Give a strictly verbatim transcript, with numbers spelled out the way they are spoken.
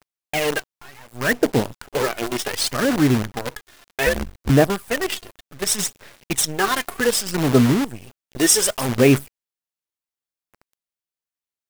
And I have read the book, or at least I started reading the book, and never finished it. This is, it's not a criticism of the movie. This is a way